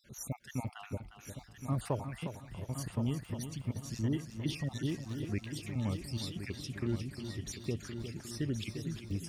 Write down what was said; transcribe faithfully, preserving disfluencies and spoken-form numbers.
sentimental, informer, renseigner, stigmatiser, échanger sur des questions psychiques, psychologiques et psychiatriques. C'est l'objectif des